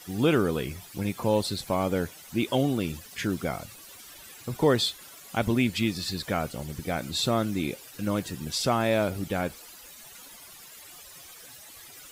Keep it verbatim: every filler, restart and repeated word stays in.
literally when he calls his Father the only true God. Of course, I believe Jesus is God's only begotten Son, the anointed Messiah who died